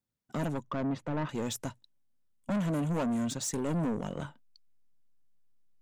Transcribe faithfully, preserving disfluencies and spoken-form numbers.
arvokkaimmista lahjoista, on hänen huomionsa silloin muualla.